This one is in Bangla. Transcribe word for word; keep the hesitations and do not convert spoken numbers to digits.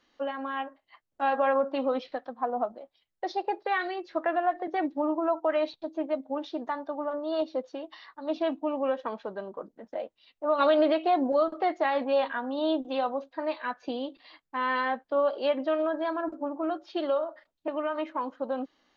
বলে আমার আহ, পরবর্তী ভবিষ্যৎটা ভালো হবে। তো সেক্ষেত্রে আমি ছোটবেলাতে যে ভুলগুলো করে এসেছি, যে ভুল সিদ্ধান্তগুলো নিয়ে এসেছি, আমি সেই ভুলগুলো সংশোধন করতে চাই। এবং আমি নিজেকে বলতে চাই যে আমি যে অবস্থানে আছি, আহ তো এর জন্য যে আমার ভুলগুলো ছিল সেগুলো আমি সংশোধন